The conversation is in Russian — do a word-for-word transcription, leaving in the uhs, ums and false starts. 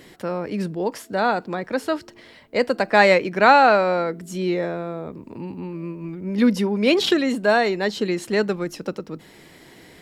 Xbox, да, от Microsoft. Это такая игра, где люди уменьшились, да, и начали исследовать вот этот вот